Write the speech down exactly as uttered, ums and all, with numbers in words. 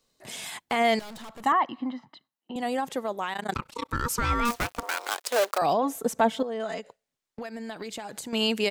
And on top of that, you can just, you know, you don't have to rely on other people. So I always recommend that to girls, especially like women that reach out to me via